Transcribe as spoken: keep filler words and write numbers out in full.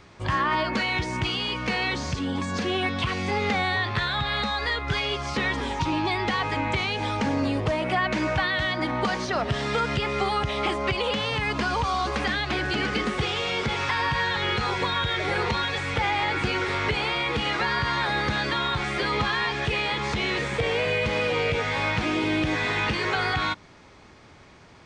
I wear sneakers, she's cheer captain, and I'm on the bleachers, dreaming about the day when you wake up and find that what you're looking for has been here the whole time. If you could see that I'm the one who understands you, been here all along, so why can't you see you belong?